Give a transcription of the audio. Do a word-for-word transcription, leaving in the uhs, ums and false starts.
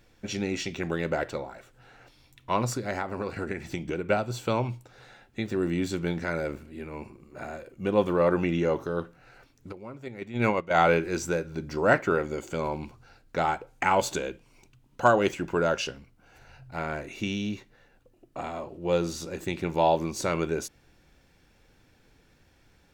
imagination can bring it back to life. Honestly, I haven't really heard anything good about this film. I think the reviews have been kind of, you know, uh, middle of the road or mediocre. The one thing I do know about it is that the director of the film got ousted partway through production. Uh, he uh, was, I think, involved in some of this